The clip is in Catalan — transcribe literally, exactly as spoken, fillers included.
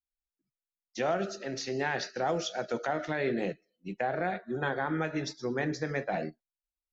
George ensenyà Strauss a tocar el clarinet, guitarra i una gamma d'instruments de metall.